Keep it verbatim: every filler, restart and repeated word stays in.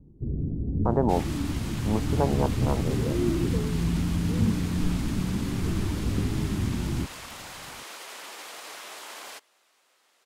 まあでも、虫が苦手なんでね。